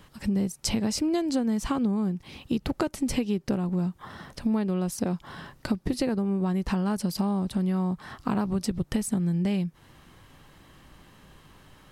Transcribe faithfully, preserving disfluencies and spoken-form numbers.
근데 제가 십 년 전에 사놓은 이 똑같은 책이 있더라고요. 정말 놀랐어요. 그 표지가 너무 많이 달라져서 전혀 알아보지 못했었는데